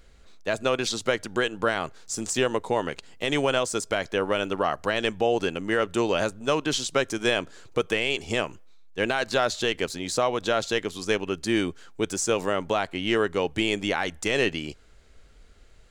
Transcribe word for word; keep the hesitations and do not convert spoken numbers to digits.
That's no disrespect to Britton Brown, Sincere McCormick, anyone else that's back there running the rock. Brandon Bolden, Amir Abdullah, has no disrespect to them, but they ain't him. They're not Josh Jacobs, and you saw what Josh Jacobs was able to do with the silver and black a year ago, being the identity